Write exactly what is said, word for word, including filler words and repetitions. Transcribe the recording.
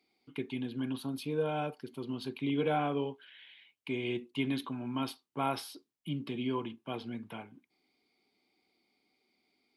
que tienes menos ansiedad, que estás más equilibrado, que tienes como más paz interior y paz mental.